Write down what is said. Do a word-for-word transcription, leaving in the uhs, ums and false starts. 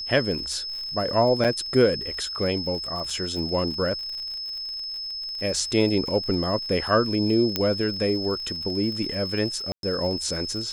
"Heavens! By all that's good!" exclaimed both officers in one breath, as, standing open-mouthed, they hardly knew whether they were to believe the evidence of their own senses,